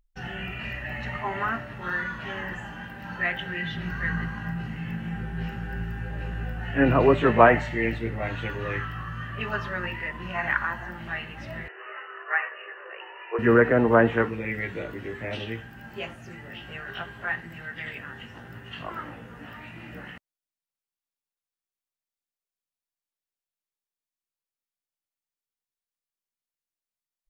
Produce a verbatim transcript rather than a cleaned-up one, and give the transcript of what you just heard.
Tacoma for his graduation present. And how, what's your buying experience with Ryan Chevrolet? It was really good. We had an awesome buying experience with Ryan Chevrolet. Would you recommend Ryan Chevrolet with, uh, with your family? Yes, we would. They were upfront and they were very honest. Okay.